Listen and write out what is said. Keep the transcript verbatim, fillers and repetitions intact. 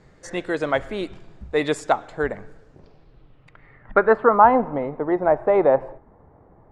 sneakers in my feet, they just stopped hurting. But this reminds me, the reason I say this